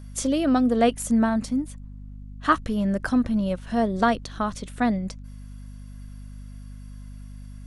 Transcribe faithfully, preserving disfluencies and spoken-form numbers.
Tilly among the lakes and mountains, happy in the company of her light-hearted friend.